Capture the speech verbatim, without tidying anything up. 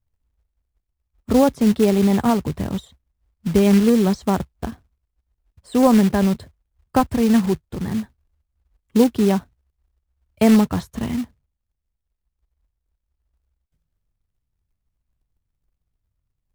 Ruotsinkielinen alkuteos Den lilla svarta. Suomentanut Katriina Huttunen. Lukija Emma Kastreen.